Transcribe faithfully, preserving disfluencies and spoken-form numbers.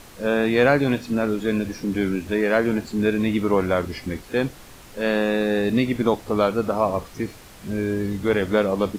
e, yerel yönetimler üzerine düşündüğümüzde yerel yönetimleri ne gibi roller düşmekte, e, ne gibi noktalarda daha aktif e, görevler alabilir